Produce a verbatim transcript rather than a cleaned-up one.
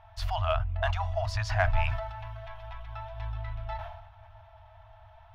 It's fuller, and your horse is happy.